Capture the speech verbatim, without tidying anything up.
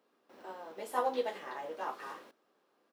เอ่อไม่ทราบว่ามีปัญหาอะไรหรือเปล่าคะ